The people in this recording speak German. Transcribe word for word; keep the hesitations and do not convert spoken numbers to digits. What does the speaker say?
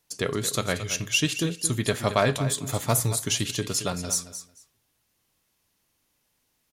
der österreichischen Geschichte sowie der Verwaltungs- und Verfassungsgeschichte des Landes.